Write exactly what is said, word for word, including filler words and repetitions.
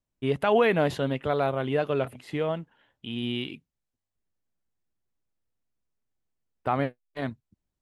Y está bueno eso de mezclar la realidad con la ficción y también.